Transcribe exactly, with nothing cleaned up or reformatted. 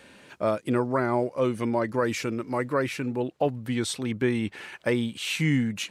Uh, in a row over migration. Migration will obviously be a huge